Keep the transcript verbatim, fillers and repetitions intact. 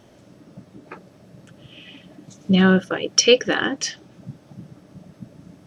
Now if I take that